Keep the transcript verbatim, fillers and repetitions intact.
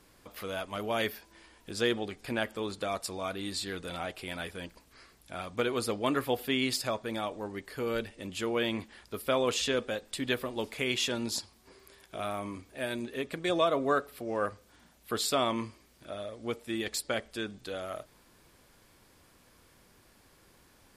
for that. My wife is able to connect those dots a lot easier than I can, I think. Uh, but it was a wonderful feast, helping out where we could, enjoying the fellowship at two different locations. Um, and it can be a lot of work for for some uh, with the expected uh